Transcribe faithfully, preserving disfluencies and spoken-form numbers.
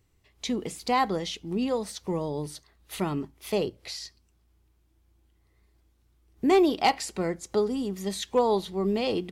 to establish real scrolls from fakes. Many experts believe the scrolls were made